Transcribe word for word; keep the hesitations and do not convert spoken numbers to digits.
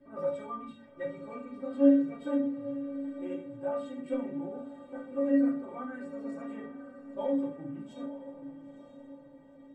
zaczęła mieć jakiekolwiek znaczenie. W dalszym ciągu tak trochę traktowana jest na zasadzie to, co publiczne,